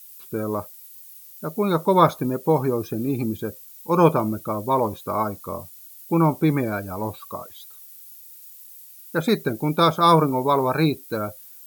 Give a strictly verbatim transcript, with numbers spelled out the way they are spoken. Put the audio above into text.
ja kuinka kovasti me pohjoisen ihmiset odotammekaan valoista aikaa, kun on pimeää ja loskaista. Ja sitten kun taas auringonvaloa riittää,